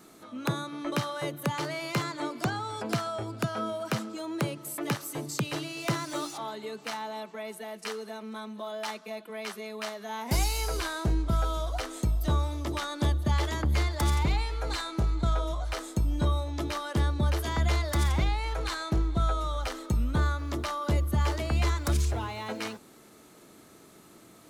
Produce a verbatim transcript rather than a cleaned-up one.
Mambo Italiano, go, go, go. You mixed up Siciliano. All you Calabrese do the mambo like a crazy with a hey mambo. Don't wanna tarantella, hey mambo. No more mozzarella, hey mambo. Mambo Italiano, try and